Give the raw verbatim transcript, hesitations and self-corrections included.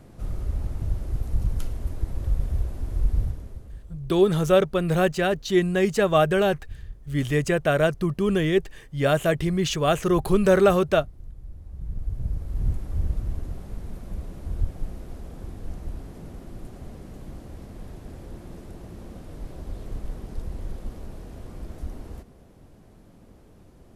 दोन हजार पंधराच्या चेन्नईच्या वादळात विजेच्या तारा तुटू नयेत यासाठी मी श्वास रोखून धरला होता.